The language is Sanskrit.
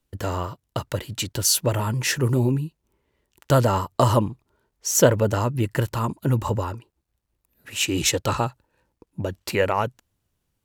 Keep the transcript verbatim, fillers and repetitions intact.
यदा अपरिचितस्वरान् शृणोमि तदा अहं सर्वदा व्यग्रताम् अनुभवामि, विशेषतः मध्यरात्रि।